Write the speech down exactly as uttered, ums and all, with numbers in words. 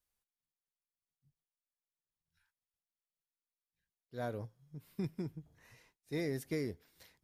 Claro. Sí, es que